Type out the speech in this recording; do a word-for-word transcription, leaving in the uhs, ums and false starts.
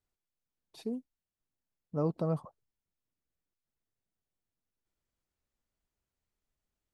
Sí, me gusta mejor.